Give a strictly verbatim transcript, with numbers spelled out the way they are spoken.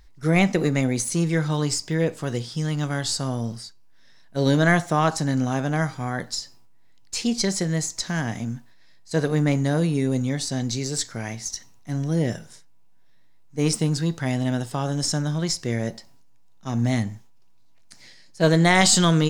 Grant that we may receive your Holy Spirit for the healing of our souls. Illumine our thoughts and enliven our hearts. Teach us in this time so that we may know you and your Son, Jesus Christ, and live. These things we pray in the name of the Father, and the Son, and the Holy Spirit. Amen. So the national meeting